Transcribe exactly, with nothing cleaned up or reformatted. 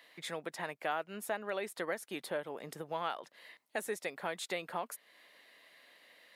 Regional Botanic Gardens and released a rescue turtle into the wild. Assistant coach Dean Cox